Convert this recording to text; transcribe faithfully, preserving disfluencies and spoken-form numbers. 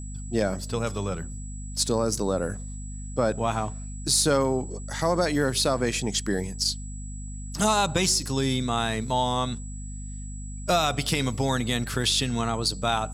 Yeah. Still have the letter. Still has the letter. But wow. So how about your salvation experience? Uh, basically, my mom uh, became a born-again Christian when I was about